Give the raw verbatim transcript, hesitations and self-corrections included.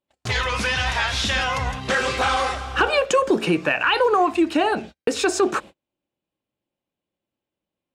Heroes in a half shell. Turtle power. How do you duplicate that? I don't know if you can. It's just so